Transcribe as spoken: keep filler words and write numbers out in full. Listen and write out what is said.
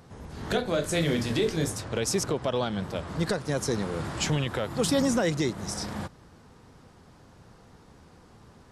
Как вы оцениваете деятельность российского парламента? Никак не оцениваю. Почему никак? Потому что я не знаю их деятельность.